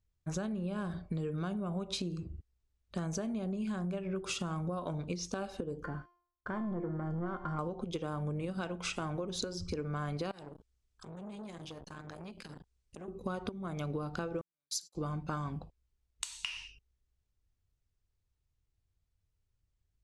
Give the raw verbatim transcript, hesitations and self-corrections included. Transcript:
Tanzania nirimanywaho ki? Tanzania n'ihanga ririkushangwa omu East Africa kandi nirimanywa ahabw'okugira ngu niyo harikushangwa orushozi Kilimanjaro hamwe n'enyanja Tanganyika erikukwata omwanya gwa kabiri omu nsi kuba mpango.